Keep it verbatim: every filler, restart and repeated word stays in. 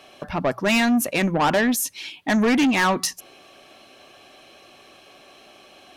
public lands and waters, and rooting out